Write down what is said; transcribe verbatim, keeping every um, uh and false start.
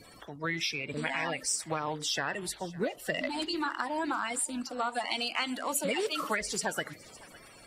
excruciating. My yeah. eye like swelled shut. It was horrific. Maybe my I don't know. My eyes seem to love it. And he, and also maybe I think Chris just has like